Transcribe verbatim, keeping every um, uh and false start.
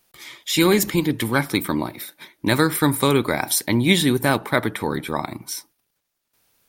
She always painted directly from life, never from photographs and usually without preparatory drawings.